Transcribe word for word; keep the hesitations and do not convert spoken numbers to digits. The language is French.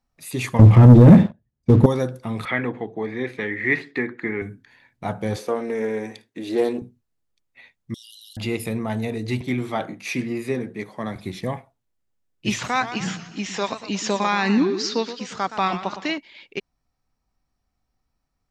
Si je comprends bien, ce que vous êtes en train de proposer, c'est juste que la personne euh, vienne dire, c'est une manière de dire qu'il va utiliser le pétrole en question. Il sera, il, il sera, il sera à nous, sauf qu'il ne sera pas importé.